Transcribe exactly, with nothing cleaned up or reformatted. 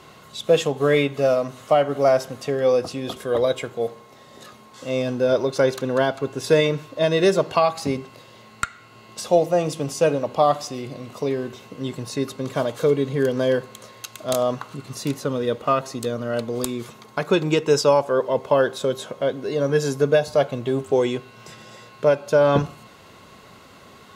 special grade um, fiberglass material that's used for electrical, and uh, it looks like it's been wrapped with the same, and it is epoxied. This whole thing's been set in epoxy and cleared, and you can see it's been kind of coated here and there. Um, you can see some of the epoxy down there, I believe. I couldn't get this off or apart, so it's uh, you know, this is the best I can do for you. But um,